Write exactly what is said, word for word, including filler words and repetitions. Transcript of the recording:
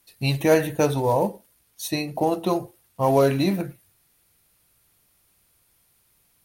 Em traje casual, se encontram ao ar livre?